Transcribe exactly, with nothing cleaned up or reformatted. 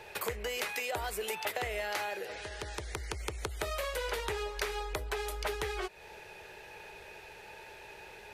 खुद इतिहास लिखा यार।